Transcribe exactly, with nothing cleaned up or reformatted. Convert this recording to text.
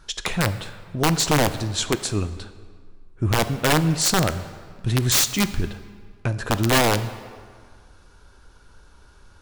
A count once lived in Switzerland who had an only son, but he was stupid and could learn